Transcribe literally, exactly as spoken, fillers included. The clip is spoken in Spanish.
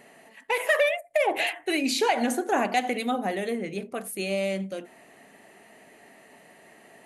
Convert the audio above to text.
Y yo, nosotros acá tenemos valores de diez por ciento,